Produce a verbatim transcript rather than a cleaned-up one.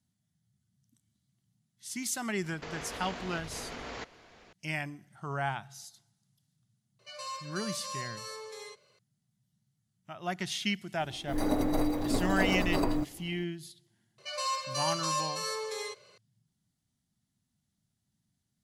See somebody that, that's helpless and harassed. You're really scared. Like a sheep without a shepherd. Disoriented, confused, vulnerable.